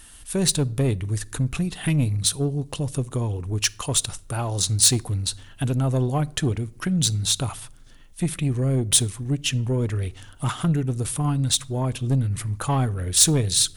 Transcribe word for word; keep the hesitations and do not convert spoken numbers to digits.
First a bed with complete hangings, all cloth of gold, which cost a thousand sequins, and another like to it of crimson stuff, fifty robes of rich embroidery, a hundred of the finest white linen from Cairo, Suez,